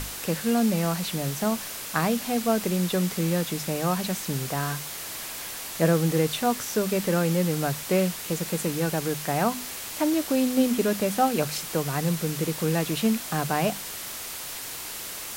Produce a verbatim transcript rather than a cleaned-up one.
이렇게 흘렀네요 하시면서 I have a dream 좀 들려주세요 하셨습니다. 여러분들의 추억 속에 들어있는 음악들 계속해서 이어가 볼까요? 삼육구이 님 비롯해서 역시 또 많은 분들이 골라주신 아바의